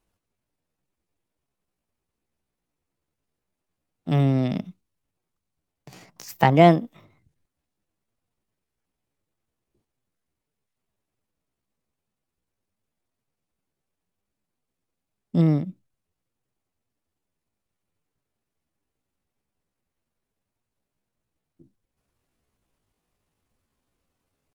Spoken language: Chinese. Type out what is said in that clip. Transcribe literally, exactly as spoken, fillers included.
嗯，反正嗯